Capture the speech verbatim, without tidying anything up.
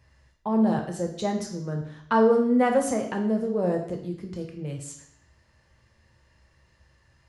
Honour as a gentleman. I will never say another word that you can take amiss.